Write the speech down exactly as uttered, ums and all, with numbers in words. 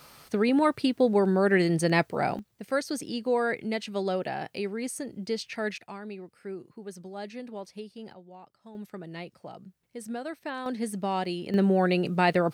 Three more people were murdered in Dnipro. The first was Igor Nechvolota, a recent discharged army recruit who was bludgeoned while taking a walk home from a nightclub. His mother found his body in the morning by their